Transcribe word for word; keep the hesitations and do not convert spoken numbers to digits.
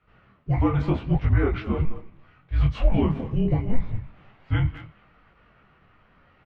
Und wann ist das Rote Meer entstanden? Diese Zuläufe oben sind